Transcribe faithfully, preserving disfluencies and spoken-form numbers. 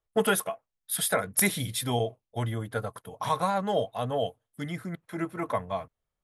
本当ですか？そしたらぜひ一度ご利用いただくと、アガーのあの、ふにふにプルプル感が